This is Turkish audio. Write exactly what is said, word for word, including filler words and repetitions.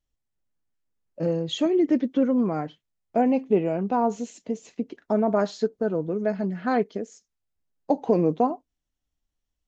Eee, şöyle de bir durum var. Örnek veriyorum, bazı spesifik ana başlıklar olur ve hani herkes o konuda